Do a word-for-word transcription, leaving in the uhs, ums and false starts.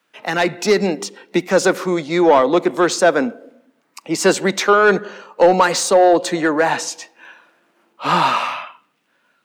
And I didn't because of who you are. Look at verse seven. He says, return, O my soul, to your rest. Ah,